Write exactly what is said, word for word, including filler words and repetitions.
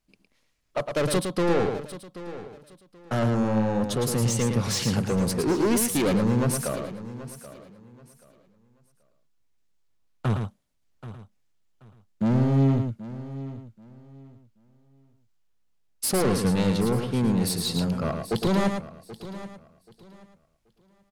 あったらちょっとあのー、挑戦してみてほしいなと思うんですけど、ウイスキーは飲みますか？あ、うーん、そうですね、上品ですし、なんか大人